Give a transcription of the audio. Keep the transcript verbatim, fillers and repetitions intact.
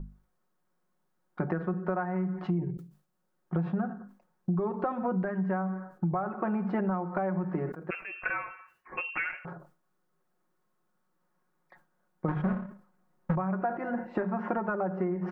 तर त्याचं उत्तर आहे चीन. प्रश्न, गौतम बुद्धांच्या बालपणीचे नाव काय होते? तर प्रश्न, भारतातील सशस्त्र दलाचे